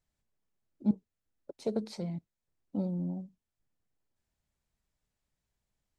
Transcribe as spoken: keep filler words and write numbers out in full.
응, 그치, 그치. 음,